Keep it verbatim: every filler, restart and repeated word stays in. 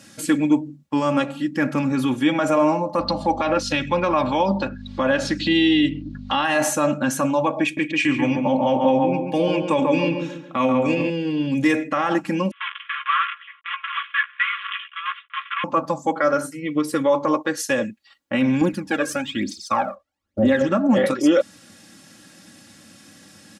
segundo plano aqui, tentando resolver, mas ela não está tão focada assim. E quando ela volta, parece que há essa, essa nova perspectiva, um, algum ponto, algum, algum detalhe que não está tão focada assim, e você volta, ela percebe. É muito interessante isso, sabe? E ajuda muito. É, assim.